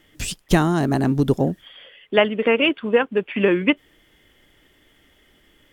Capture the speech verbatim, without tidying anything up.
Depuis quand, Mme Boudreau? La librairie est ouverte depuis le huit